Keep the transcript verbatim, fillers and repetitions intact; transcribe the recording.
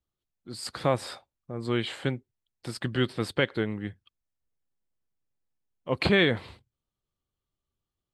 ist krass. Also ich finde, das gebührt Respekt irgendwie. Okay,